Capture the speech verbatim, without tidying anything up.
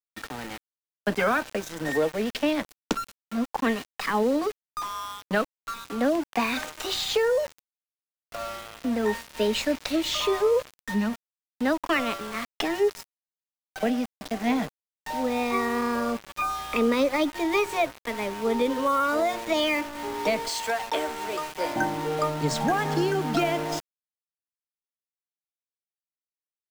cornet. But there are places in the world where you can't. No cornet towel? Nope. No bath tissue? No facial tissue? Nope. No cornet napkins? What do you think of that? Well, I might like to visit, but I wouldn't want to live there. Extra everything is what you get.